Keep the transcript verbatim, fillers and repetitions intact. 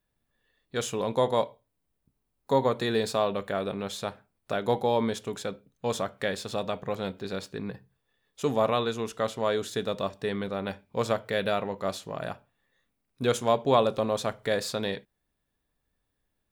Jos sulla on koko, koko tilin saldo käytännössä tai koko omistukset osakkeissa sataprosenttisesti, niin sun varallisuus kasvaa just sitä tahtia, mitä ne osakkeiden arvo kasvaa. Ja jos vaan puolet on osakkeissa, niin